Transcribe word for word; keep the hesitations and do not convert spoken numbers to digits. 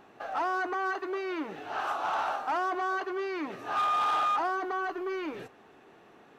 आम आदमी, आम आदमी, आम आदमी।